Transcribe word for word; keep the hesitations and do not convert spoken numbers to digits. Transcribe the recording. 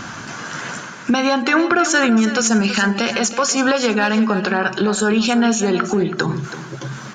Mediante un procedimiento semejante es posible llegar a encontrar los orígenes del culto.